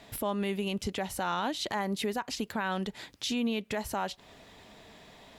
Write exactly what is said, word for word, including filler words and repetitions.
before moving into dressage, and she was actually crowned Junior Dressage